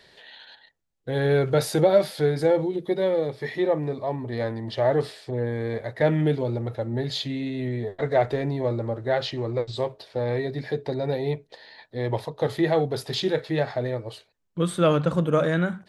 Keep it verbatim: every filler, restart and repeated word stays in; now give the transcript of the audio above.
آه، بس بقى في زي ما بيقولوا كده في حيرة من الأمر، يعني مش عارف آه، أكمل ولا ما أكملش، أرجع تاني ولا ما أرجعش ولا بالظبط. فهي دي الحتة اللي أنا إيه، آه، بفكر فيها وبستشيرك فيها حاليا أصلا. بص، لو هتاخد رأيي أنا